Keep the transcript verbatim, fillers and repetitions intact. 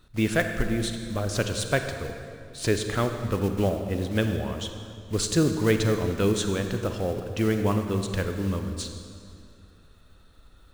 The effect produced by such a spectacle, says Count de Vaublanc in his memoirs, was still greater on those who entered the hall during one of those terrible moments.